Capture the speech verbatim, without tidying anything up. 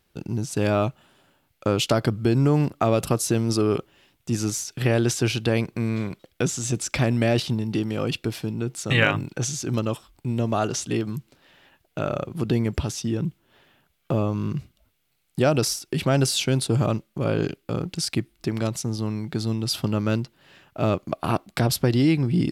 eine sehr äh, starke Bindung, aber trotzdem so dieses realistische Denken, es ist jetzt kein Märchen, in dem ihr euch befindet, sondern ja. es ist immer noch ein normales Leben, äh, wo Dinge passieren. Ähm, ja, das, ich meine, das ist schön zu hören, weil äh, das gibt dem Ganzen so ein gesundes Fundament. Äh, gab es bei dir irgendwie